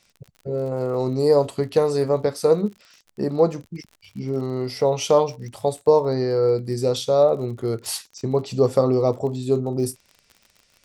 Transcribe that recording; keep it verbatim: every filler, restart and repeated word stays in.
Euh, on est entre quinze et vingt personnes. Et moi, du coup, je, je suis en charge du transport et euh, des achats. Donc, euh, c'est moi qui dois faire le rapprovisionnement des stocks